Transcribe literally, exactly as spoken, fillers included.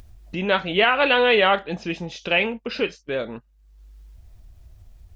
die nach jahrelanger Jagd inzwischen streng beschützt werden.